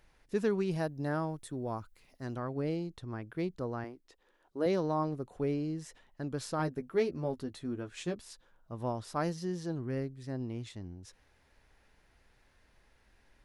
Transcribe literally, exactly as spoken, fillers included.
Thither we had now to walk, and our way, to my great delight, lay along the quays and beside the great multitude of ships of all sizes and rigs and nations.